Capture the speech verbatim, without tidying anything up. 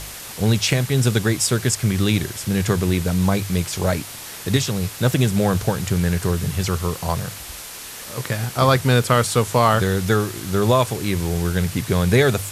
Only champions of the Great Circus can be leaders. Minotaur believed that might makes right. Additionally, nothing is more important to a Minotaur than his or her honor. Okay, I like Minotaurs so far. They're they're they're lawful evil. We're going to keep going. They are the